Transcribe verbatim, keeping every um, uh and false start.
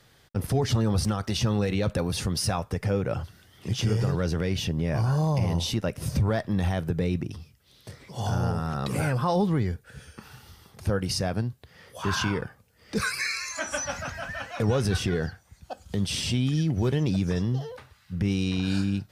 unfortunately almost knocked this young lady up that was from South Dakota. And she lived on a reservation, yeah. Oh. And she like threatened to have the baby. Oh, um, damn. How old were you? thirty-seven wow. this year. It was this year. And she wouldn't even be